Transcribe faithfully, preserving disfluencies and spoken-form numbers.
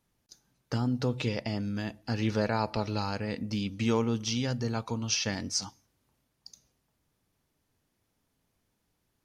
Tanto che M arriverà a parlare di "biologia della conoscenza".